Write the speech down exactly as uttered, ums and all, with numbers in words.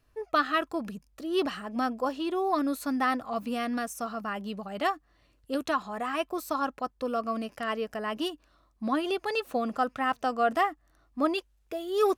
पाहाडको भित्री भागमा गहिरो अनुसन्धान अभियानमा सहभागी भएर एउटा हराएको सहर पत्तो लगाउने कार्यका लागि मैले पनि फोन कल प्राप्त गर्दा म निकै उत्साहित थिएँ।